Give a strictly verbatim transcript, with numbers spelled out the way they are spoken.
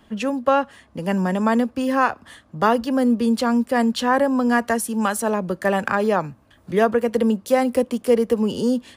berjumpa dengan mana-mana pihak bagi membincangkan cara mengatasi masalah bekalan ayam. Beliau berkata demikian ketika ditemui